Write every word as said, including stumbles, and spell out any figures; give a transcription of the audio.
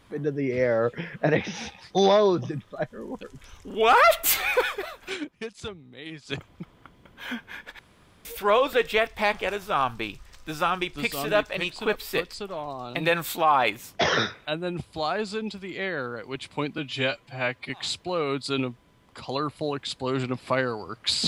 into the air and explodes in fireworks. What? It's amazing. Throws a jetpack at a zombie. The zombie the picks zombie it up and equips it, up, puts it on, and then flies. And then flies into the air, at which point the jetpack explodes in a colorful explosion of fireworks.